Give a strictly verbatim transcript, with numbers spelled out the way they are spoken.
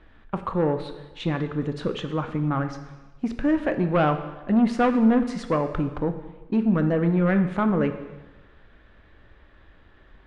Of course," she added with a touch of laughing malice, "he's perfectly well, and you seldom notice well people, even when they're in your own family."